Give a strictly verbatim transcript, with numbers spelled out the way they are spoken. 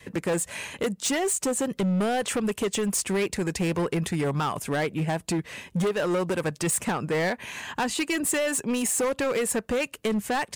because it just doesn't emerge from the kitchen straight to the table into your mouth, right? You have to give it a little bit of a discount there. Uh, Shikin says, mi soto is her pick. In fact,